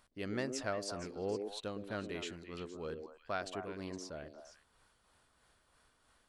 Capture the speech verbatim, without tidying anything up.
The immense house on the old stone foundations was of wood, plastered only inside.